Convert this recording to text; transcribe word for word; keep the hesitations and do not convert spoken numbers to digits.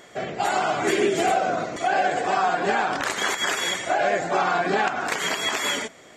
España, España.